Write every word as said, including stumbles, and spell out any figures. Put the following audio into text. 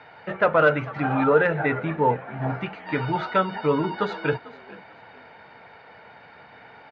Está para distribuidores de tipo boutique que buscan productos prestados